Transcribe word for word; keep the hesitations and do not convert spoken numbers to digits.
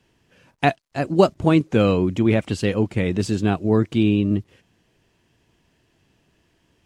At, at what point, though, do we have to say, okay, this is not working?